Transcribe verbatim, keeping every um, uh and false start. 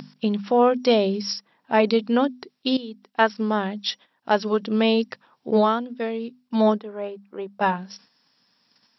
In four days I did not eat as much as would make one very moderate repast.